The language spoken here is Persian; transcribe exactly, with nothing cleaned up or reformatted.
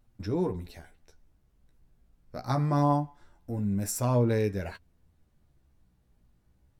جور می کرد. و اما اون مثال درخت